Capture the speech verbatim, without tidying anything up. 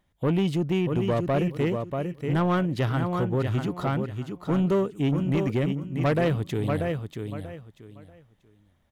ᱚᱞᱤ ᱡᱩᱫᱤ ᱰᱩᱵᱟ ᱵᱟᱨᱮᱛᱮ ᱱᱟᱣᱟᱱ ᱡᱟᱦᱟᱱ ᱠᱷᱚᱵᱚᱨ ᱦᱤᱡᱩᱜ ᱠᱷᱟᱱ ᱩᱱᱫᱚ ᱤᱧ ᱱᱤᱛᱜᱮᱢ ᱵᱟᱰᱟᱭ ᱦᱚᱪᱚᱭᱤᱧᱟ।